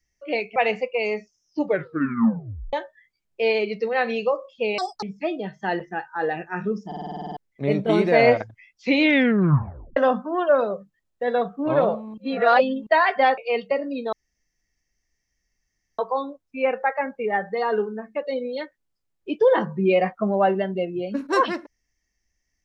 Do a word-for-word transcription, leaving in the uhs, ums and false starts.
que, que parece que es súper feo. Eh, yo tengo un amigo que enseña salsa a la a rusa. Mentira. Entonces, sí, te lo juro, te lo juro. Oh. Y ahorita ya él terminó con cierta cantidad de alumnas que tenía y tú las vieras cómo bailan de bien.